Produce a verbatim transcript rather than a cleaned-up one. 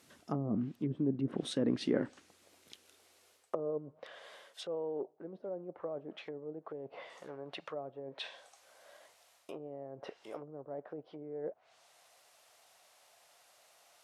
um, using the default settings here. Um, so let me start a new project here really quick, an empty project, and I'm gonna right click here,